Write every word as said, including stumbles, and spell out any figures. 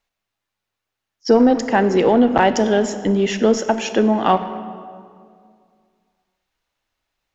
Somit kann sie ohne weiteres in die Schlussabstimmung aufgenommen werden.